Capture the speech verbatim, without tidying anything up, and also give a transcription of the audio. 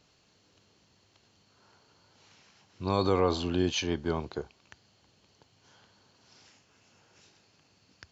надо развлечь ребенка